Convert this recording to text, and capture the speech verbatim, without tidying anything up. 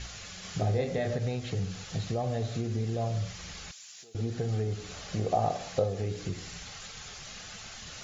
By that definition, as long as you belong to a different race, you are a racist.